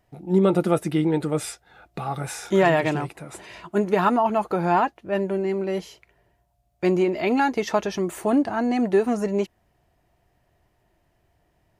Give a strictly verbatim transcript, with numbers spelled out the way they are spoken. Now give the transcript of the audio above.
Niemand hatte was dagegen, wenn du was Bares ja, ja, genau. hast. Und wir haben auch noch gehört, wenn du nämlich, wenn die in England die schottischen Pfund annehmen, dürfen sie die nicht